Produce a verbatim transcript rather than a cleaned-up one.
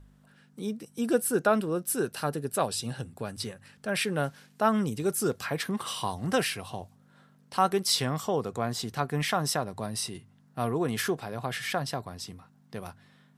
一一个字单独的字，它这个造型很关键，但是呢，当你这个字排成行的时候，它跟前后的关系，它跟上下的关系啊，如果你竖排的话是上下关系嘛，对吧？